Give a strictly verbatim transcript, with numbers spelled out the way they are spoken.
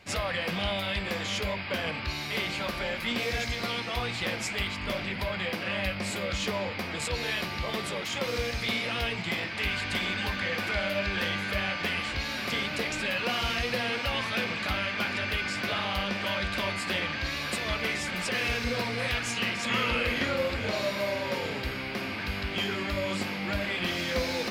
Sorge meine Schuppen, ich hoffe wir stören euch jetzt nicht, und die wurden nett zur Show gesungen und so schön wie ein Gedicht. Die Mucke völlig fertig, die Texte leider noch im Keim, macht ja nix, laden euch trotzdem zur nächsten Sendung herzlich ein.